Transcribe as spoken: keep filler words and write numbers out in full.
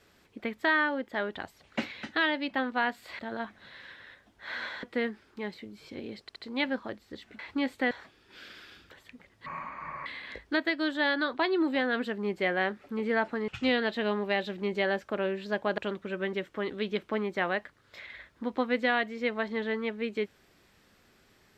I tak cały, cały czas. Ale witam Was. Dala. Ty, Jasiu dzisiaj jeszcze nie wychodzi ze szpitala. Niestety. Dlatego, że no, pani mówiła nam, że w niedzielę. Niedziela, poniedziałek. Nie wiem dlaczego mówiła, że w niedzielę, skoro już zakłada na początku, że będzie w wyjdzie w poniedziałek. Bo powiedziała dzisiaj właśnie, że nie wyjdzie.